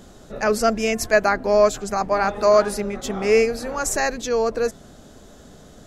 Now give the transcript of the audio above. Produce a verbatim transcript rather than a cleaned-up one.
Os ambientes pedagógicos, laboratórios e multimeios e uma série de outras.